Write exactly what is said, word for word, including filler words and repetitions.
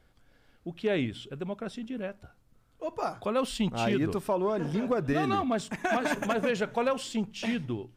O que é isso? É democracia direta. Opa! Qual é o sentido? Aí tu falou a língua dele. Não, não, mas, mas, mas veja, qual é o sentido